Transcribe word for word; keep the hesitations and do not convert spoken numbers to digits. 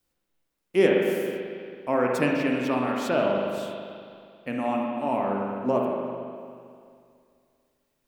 if our attention is on ourselves and on our loving.